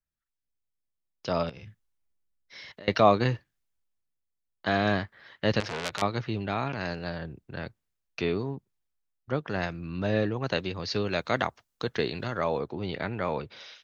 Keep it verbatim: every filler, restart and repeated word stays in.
Trời. Ê, coi cái à ê, thật sự là coi cái phim đó là là là kiểu rất là mê luôn á, tại vì hồi xưa là có đọc cái truyện đó rồi của Nhật Ánh rồi,